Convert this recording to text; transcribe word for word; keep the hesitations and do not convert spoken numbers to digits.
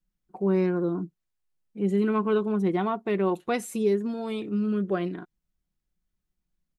acuerdo. Ese sí no me acuerdo cómo se llama, pero pues sí es muy, muy buena.